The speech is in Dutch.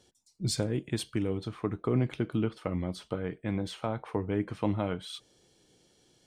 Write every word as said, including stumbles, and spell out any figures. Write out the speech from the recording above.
Zij is pilote voor de Koninklijke Luchtvaartmaatschappij en is vaak voor weken van huis.